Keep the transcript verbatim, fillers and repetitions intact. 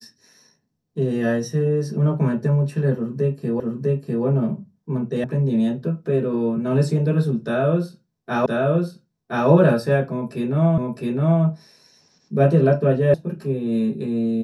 Eh, a veces uno comete mucho el error de que, error de que bueno, monté emprendimiento, pero no le estoy viendo resultados, resultados ahora, o sea, como que no, como que no va a tirar la toalla es porque